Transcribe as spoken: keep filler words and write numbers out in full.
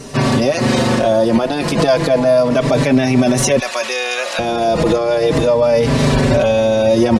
ya, uh, yang mana kita akan uh, mendapatkan khidmat nasihat daripada uh, pegawai-pegawai uh, yang